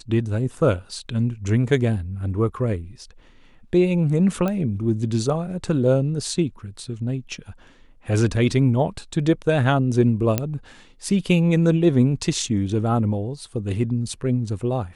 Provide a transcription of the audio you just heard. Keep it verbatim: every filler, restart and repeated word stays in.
did they thirst, and drink again, and were crazed, being inflamed with the desire to learn the secrets of nature, hesitating not to dip their hands in blood, seeking in the living tissues of animals for the hidden springs of life.